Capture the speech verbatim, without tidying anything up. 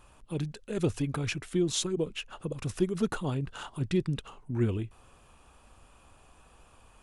I didn't ever think I should feel so much about a thing of the kind. I didn't, really.